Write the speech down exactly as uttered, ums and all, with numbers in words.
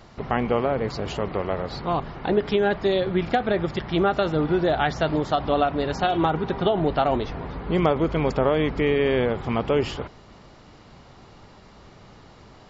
پنج دلار صد و هشتاد دلار است. آه همین قیمت ویل کپ را گفتی قیمت از حدود هشتصد نهصد دلار میرسه، مربوط کدام موتورا میشه؟ این مربوط موتورایی که قیمتاش